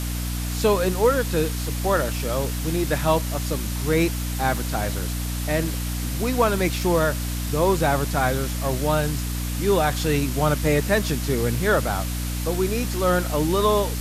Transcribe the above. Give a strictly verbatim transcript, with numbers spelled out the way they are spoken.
So in order to support our show, we need the help of some great advertisers. And we want to make sure those advertisers are ones you'll actually want to pay attention to and hear about. But we need to learn a little